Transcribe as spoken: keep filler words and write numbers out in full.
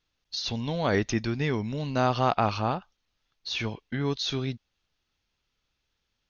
Son nom a été donné au mont Narahara sur Uotsuri.